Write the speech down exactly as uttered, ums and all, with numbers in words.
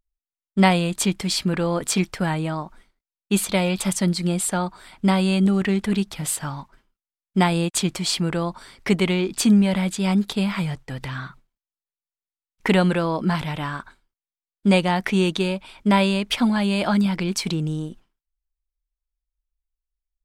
나의 질투심으로 질투하여 이스라엘 자손 중에서 나의 노를 돌이켜서 나의 질투심으로 그들을 진멸하지 않게 하였도다. 그러므로 말하라. 내가 그에게 나의 평화의 언약을 주리니